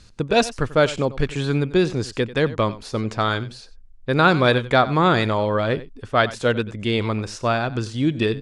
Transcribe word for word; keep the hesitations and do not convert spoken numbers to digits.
The best professional pitchers in the business get their bumps sometimes. And I might have got mine all right if I'd started the game on the slab as you did.